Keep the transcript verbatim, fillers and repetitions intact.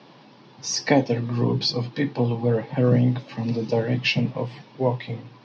Scattered groups of people were hurrying from the direction of Woking.